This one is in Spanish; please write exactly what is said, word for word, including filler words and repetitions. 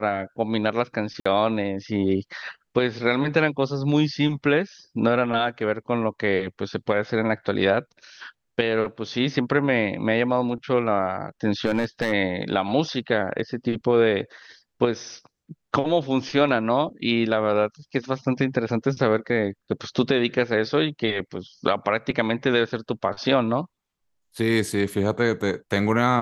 para combinar las canciones y pues realmente eran cosas muy simples, no era nada que ver con lo que pues se puede hacer en la actualidad. Pero pues sí, siempre me, me ha llamado mucho la atención este, la música, ese tipo de, pues, cómo funciona, ¿no? Y la verdad es que es bastante interesante saber que, que pues tú te dedicas a eso y que pues a- prácticamente debe ser tu pasión, ¿no? Sí, sí, fíjate que te- tengo una,